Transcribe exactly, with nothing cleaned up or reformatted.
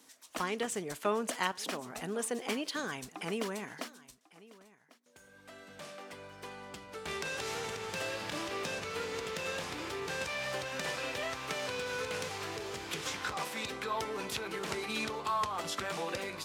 Find us in your phone's app store and listen anytime, anywhere. Get your coffee going, turn your radio on, scrambled eggs.